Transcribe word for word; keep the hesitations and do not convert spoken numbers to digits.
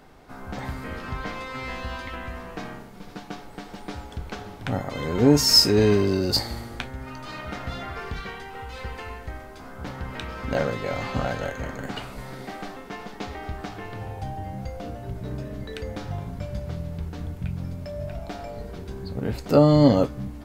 Alright, this is... There we go. Right, right, right, right. So we've done